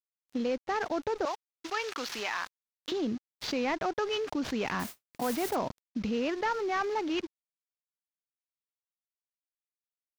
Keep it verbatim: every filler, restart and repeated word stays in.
ᱞᱮᱛᱟᱲ ᱚᱴᱳ ᱫᱚ ᱵᱟᱹᱧ ᱠᱩᱥᱤᱭᱟᱜᱼᱟ᱾ ᱤᱧ ᱥᱮᱭᱟᱨᱰ ᱚᱴᱳ ᱜᱤᱧ ᱠᱩᱥᱤᱭᱟᱜᱼᱟ ᱚᱡᱮ ᱫᱚ ᱰᱷᱮᱨ ᱫᱟᱢ ᱧᱟᱢ ᱞᱟᱹᱜᱤᱫ